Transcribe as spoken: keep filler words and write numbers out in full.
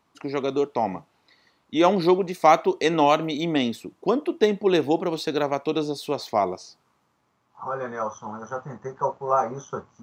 que o jogador toma. E é um jogo de fato enorme, imenso. Quanto tempo levou para você gravar todas as suas falas? Olha, Nelson, eu já tentei calcular isso aqui